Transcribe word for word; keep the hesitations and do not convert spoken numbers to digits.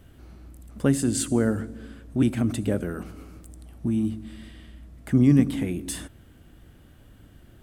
Places where we come together, we communicate,